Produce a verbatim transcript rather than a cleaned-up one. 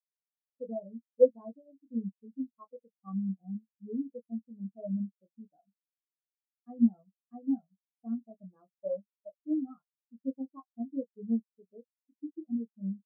Today, we'll dive into the intriguing topic of calming and use the sentimental and placebo. I know, I know, sounds like a mouthful, but fear not, because I've got plenty of humorous tidbits to keep you entertained